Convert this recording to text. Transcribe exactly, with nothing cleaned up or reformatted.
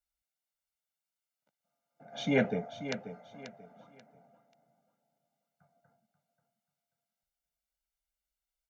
siete, siete, siete, siete.